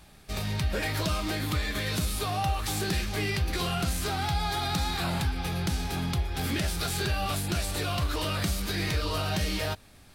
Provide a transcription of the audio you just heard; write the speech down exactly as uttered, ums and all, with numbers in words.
Рекламных вывесок слепит глаза. Вместо слез на стеклах стылая